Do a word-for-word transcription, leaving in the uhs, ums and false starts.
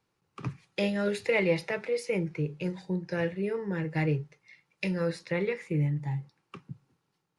En Australia está presente en junto al río Margaret en Australia Occidental.